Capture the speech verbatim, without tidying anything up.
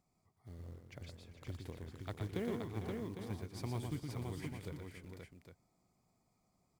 часть криптовалюты. А крипториум, кстати, это сама суть, сама суть, в общем-то.